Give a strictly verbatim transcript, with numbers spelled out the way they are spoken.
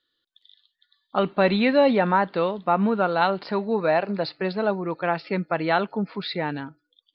El període Yamato va modelar el seu govern després de la burocràcia imperial confuciana.